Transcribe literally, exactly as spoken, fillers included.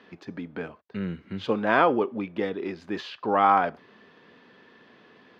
to be built. Mm-hmm. So now what we get is this scribe